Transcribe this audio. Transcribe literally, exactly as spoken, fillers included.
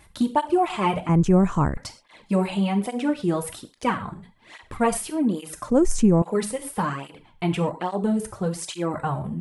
Keep up your head and your heart. Your hands and your heels keep down. Press your knees close to your horse's side and your elbows close to your own.